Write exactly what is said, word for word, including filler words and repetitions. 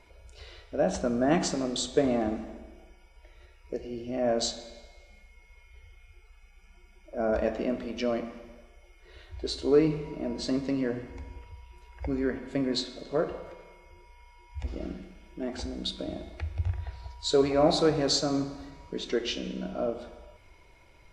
Now that's the maximum span that he has uh, at the M P joint. Distally, and the same thing here. Move your fingers apart. Again, maximum span. So he also has some restriction of